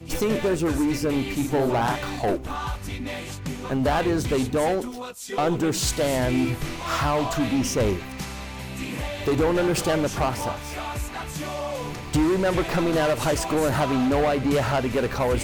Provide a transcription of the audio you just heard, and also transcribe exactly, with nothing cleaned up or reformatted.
I think there's a reason people lack hope, and that is they don't understand how to be saved. They don't understand the process. Do you remember coming out of high school and having no idea how to get a college